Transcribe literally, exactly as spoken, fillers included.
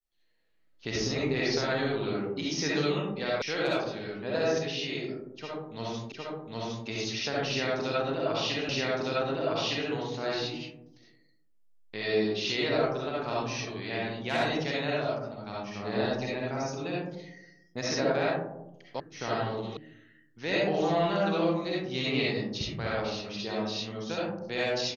Kesinlikle efsane buluyorum. İlk sezonun ya şöyle hatırlıyorum. Nedense bir şey çok nos çok nos geçmişten bir şey hatırladığında aşırı bir şey hatırladığında aşırı nostaljik e, şeyler aklına kalmış oluyor. Yani yan etkenler de aklına kalmış oluyor. Yan etkenler kastım ne? Mesela ben şu an olduğum ve o zamanlar The Walking Dead yeni yeni çıkmaya başlamıştı yanlışım yoksa veya